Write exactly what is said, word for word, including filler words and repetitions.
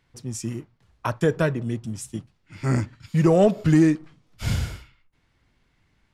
Let me say, Arteta, they make mistake. You don't play